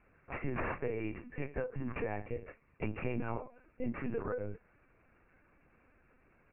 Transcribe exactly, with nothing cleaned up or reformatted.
his spade, picked up his jacket, and came out into the road.